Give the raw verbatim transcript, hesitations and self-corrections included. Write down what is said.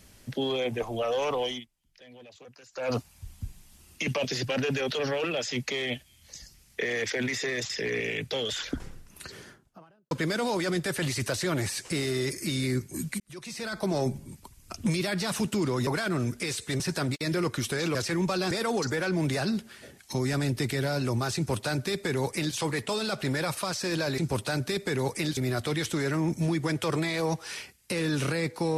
pude de jugador, hoy tengo la suerte de estar y participar desde otro rol, así que eh, felices eh, todos. Primero, obviamente, felicitaciones. Eh, y yo quisiera como mirar ya a futuro. Y lograron exprimirse también de lo que ustedes lo hacer un balance. Pero volver al Mundial, obviamente que era lo más importante, pero el, sobre todo en la primera fase de la liga importante, pero en el eliminatorio estuvieron un muy buen torneo, el récord